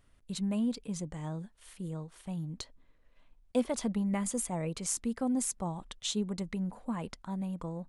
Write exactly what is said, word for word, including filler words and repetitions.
It made Isabel feel faint. If it had been necessary to speak on the spot, she would have been quite unable.